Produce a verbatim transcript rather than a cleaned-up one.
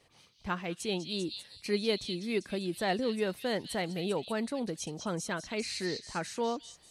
他还建议职业体育可以在六月份在没有观众的情况下开始。他说：“